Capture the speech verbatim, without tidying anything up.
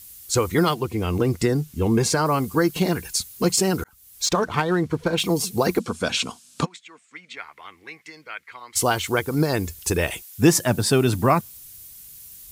So if you're not looking on LinkedIn, you'll miss out on great candidates like Sandra. Start hiring professionals like a professional. Post your free job on linkedin dot com slash recommend today. This episode is brought